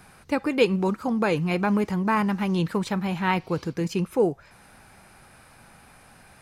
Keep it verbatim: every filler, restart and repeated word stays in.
Theo quyết định bốn không bảy ngày ba mươi tháng ba năm hai nghìn không trăm hai mươi hai của Thủ tướng Chính phủ,